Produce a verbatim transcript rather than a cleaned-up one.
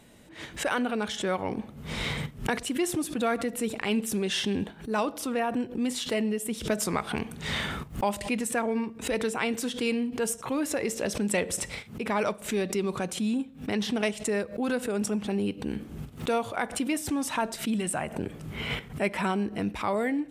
Für andere nach Störung. Aktivismus bedeutet, sich einzumischen, laut zu werden, Missstände sichtbar zu machen. Oft geht es darum, für etwas einzustehen, das größer ist als man selbst, egal ob für Demokratie, Menschenrechte oder für unseren Planeten. Doch Aktivismus hat viele Seiten. Er kann empowern,